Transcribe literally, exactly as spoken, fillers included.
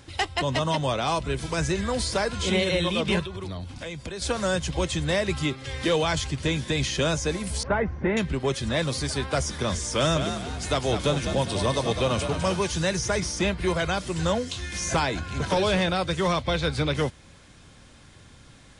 Estão dando uma moral pra ele, mas ele não sai do time. Ele é, é líder do grupo. Não. É impressionante. O Botinelli, que eu acho que tem, tem chance, ele sai sempre, o Botinelli. Não sei se ele tá se cansando, ah, se tá voltando tá de contusão, tá voltando aos poucos, mas o Botinelli sai sempre e o Renato não sai. Falou em Renato aqui, o rapaz tá dizendo aqui,